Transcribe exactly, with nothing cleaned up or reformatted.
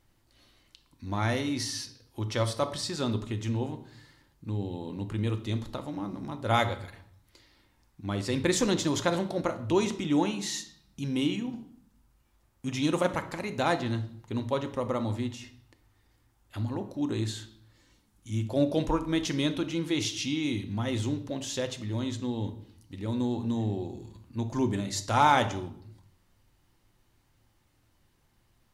Mas o Chelsea está precisando, porque de novo no, no primeiro tempo estava uma, uma draga, cara. Mas é impressionante, né? Os caras vão comprar dois bilhões e meio e o dinheiro vai para caridade, né? Porque não pode ir para o Abramovich. É uma loucura isso. E com o comprometimento de investir mais um vírgula sete bilhões no, bilhão no, no, no clube, né? Estádio,